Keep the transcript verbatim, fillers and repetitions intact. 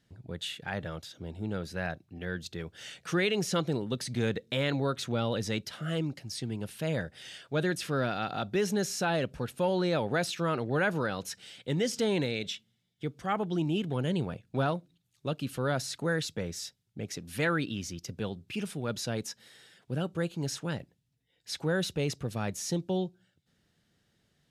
which I don't. I mean, who knows that? Nerds do. Creating something that looks good and works well is a time-consuming affair. Whether it's for a, a business site, a portfolio, a restaurant, or whatever else, in this day and age, you probably need one anyway. Well, lucky for us, Squarespace makes it very easy to build beautiful websites without breaking a sweat. Squarespace provides simple,